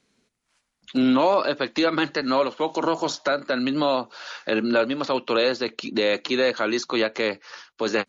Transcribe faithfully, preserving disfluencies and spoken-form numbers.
No, efectivamente no. Los focos rojos están en el mismo, en las mismas autoridades de aquí, de aquí de Jalisco, ya que pues de